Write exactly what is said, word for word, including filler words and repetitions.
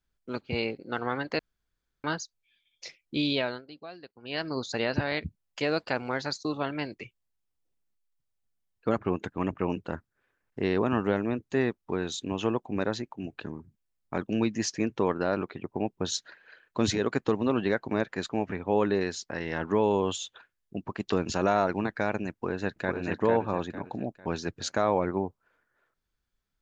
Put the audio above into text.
lo que normalmente más. Y hablando igual de comida, me gustaría saber qué es lo que almuerzas tú usualmente. Qué buena pregunta, qué buena pregunta. Eh, bueno, realmente, pues no solo comer así como que algo muy distinto, ¿verdad? Lo que yo como, pues considero que todo el mundo lo llega a comer, que es como frijoles, eh, arroz, un poquito de ensalada, alguna carne, puede ser Puede carne ser roja carne, o si no, carne, como pues de pescado o algo